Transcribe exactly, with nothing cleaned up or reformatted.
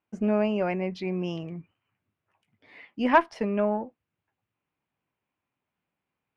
does knowing your energy mean? You have to know